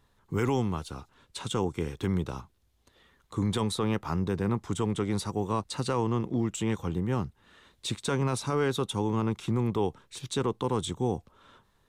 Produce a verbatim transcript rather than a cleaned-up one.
외로움마저 찾아오게 됩니다. 긍정성에 반대되는 부정적인 사고가 찾아오는 우울증에 걸리면 직장이나 사회에서 적응하는 기능도 실제로 떨어지고